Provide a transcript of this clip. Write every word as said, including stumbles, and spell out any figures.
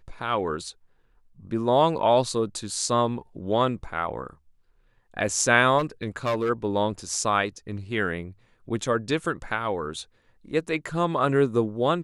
powers belong also to some one power, as sound and color belong to sight and hearing, which are different powers, yet they come under the one